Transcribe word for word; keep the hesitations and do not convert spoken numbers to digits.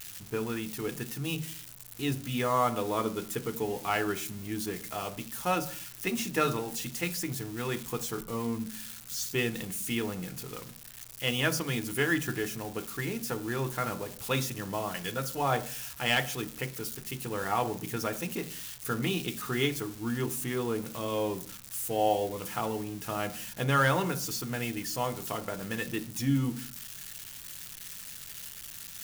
ability to it that to me is beyond a lot of the typical Irish music, uh, because I think she does, she takes things and really puts her own spin and feeling into them. And you have something that's very traditional, but creates a real kind of like place in your mind. And that's why I actually picked this particular album, because I think it, for me, it creates a real feeling of fall and of Halloween time. And there are elements to so many of these songs we'll talk about in a minute that do